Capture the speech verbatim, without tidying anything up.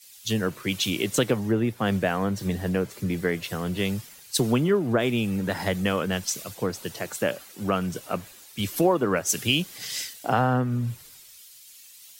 or preachy. It's like a really fine balance. I mean, head notes can be very challenging. So when you're writing the head note, and that's, of course, the text that runs up before the recipe, um,